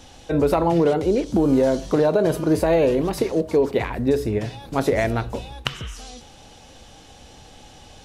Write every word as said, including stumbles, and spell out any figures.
Dan besar menggunakan ini pun ya kelihatan ya seperti saya ya, masih oke-oke aja sih ya, masih enak kok.